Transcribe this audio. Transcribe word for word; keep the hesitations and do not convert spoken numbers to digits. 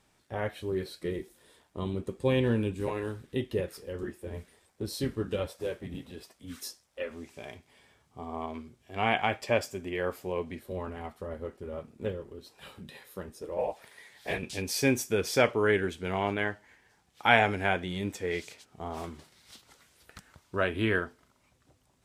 actually escape. Um, with the planer and the joiner, it gets everything. The Super Dust Deputy just eats everything. Um, and I, I tested the airflow before and after I hooked it up. There was no difference at all. And, and since the separator's been on there, I haven't had the intake um, right here